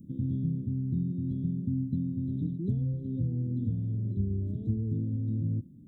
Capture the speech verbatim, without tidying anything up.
Just know you're not alone.